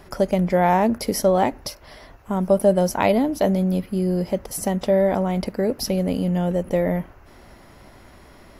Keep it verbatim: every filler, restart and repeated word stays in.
click and drag to select um, both of those items, and then if you hit the center align to group so that you know that they're